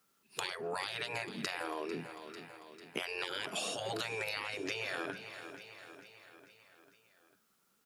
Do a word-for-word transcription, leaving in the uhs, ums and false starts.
by writing it down and not holding the idea